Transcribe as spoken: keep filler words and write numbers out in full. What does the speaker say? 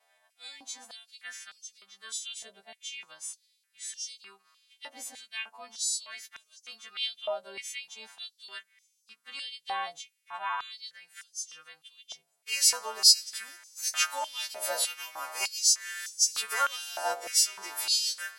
antes da aplicação de medidas socioeducativas e sugeriu que é preciso dar condições para o atendimento ao adolescente infrator e prioridade para a área da infância e juventude. Esse adolescente que um praticou uma atividade uma vez, se tiver a atenção devida,